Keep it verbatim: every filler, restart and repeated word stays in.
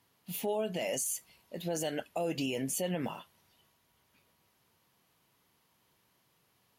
Before this, it was an Odeon cinema.